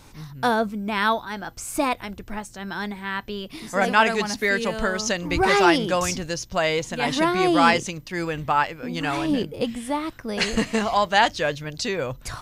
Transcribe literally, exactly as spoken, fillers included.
mm-hmm. of now I'm upset, I'm depressed, I'm unhappy. Or like, I'm not a good spiritual feel. person because right. I'm going to this place and yeah, I should right. be rising through and by, you know. Right, and, exactly. all that judgment too.